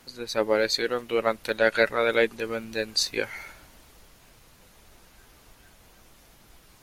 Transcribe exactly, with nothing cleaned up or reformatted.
Desaparecieron durante la Guerra de la Independencia.